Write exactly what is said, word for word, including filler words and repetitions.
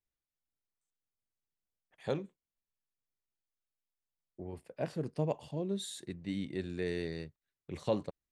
حلو. وفي اخر طبق خالص الدقيق ال- الخلطه.